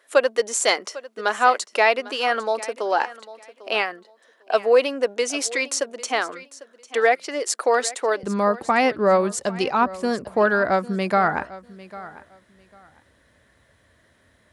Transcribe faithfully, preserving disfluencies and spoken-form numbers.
foot of the descent, Mahout guided the animal to the left, and, avoiding the busy streets of the town, directed its course toward the more quiet roads of the opulent quarter of Megara.